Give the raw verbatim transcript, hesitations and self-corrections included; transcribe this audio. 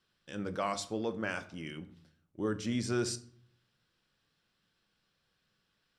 in the Gospel of Matthew, where Jesus